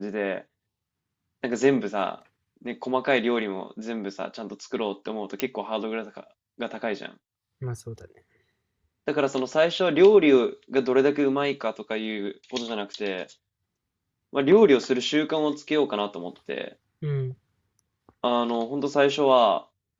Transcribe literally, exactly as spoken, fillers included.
じで、なんか全部さ、ね、細かい料理も全部さ、ちゃんと作ろうって思うと結構ハードルが高が高いじゃん。まあそうだね。だからその最初は料理がどれだけうまいかとかいうことじゃなくて、まあ、料理をする習慣をつけようかなと思ってて、うん。あの、ほんと最初は、